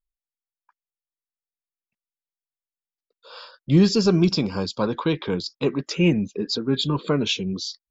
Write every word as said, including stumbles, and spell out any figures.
Used as a meeting house by the Quakers, it retains its original furnishings.